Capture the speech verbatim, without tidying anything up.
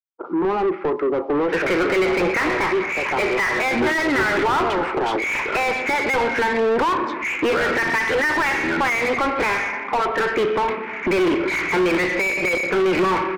Mola foto de colors. Es que es lo que les encanta. Está este del narwhal, este de un flamingo, y en nuestra página web pueden encontrar otro tipo de libros, también de este, de esto mismo